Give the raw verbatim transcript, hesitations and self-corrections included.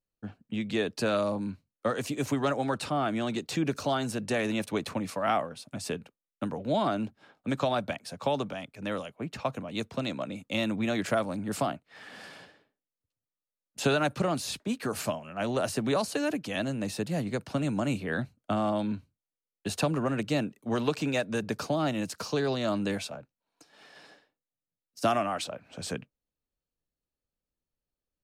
you get, um, or if you, if we run it one more time, you only get two declines a day, then you have to wait twenty-four hours. I said, number one, let me call my bank. So I called the bank, and they were like, what are you talking about? You have plenty of money, and we know you're traveling. You're fine. So then I put it on speakerphone, and I, I said, we all say that again? And they said, yeah, you got plenty of money here. Um, just tell them to run it again. We're looking at the decline, and it's clearly on their side. It's not on our side. So I said,